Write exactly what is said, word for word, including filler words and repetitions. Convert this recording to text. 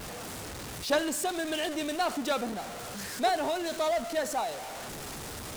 شل السم من عندي من هناك وجاب هنا. من هو اللي طلبك يا ساير؟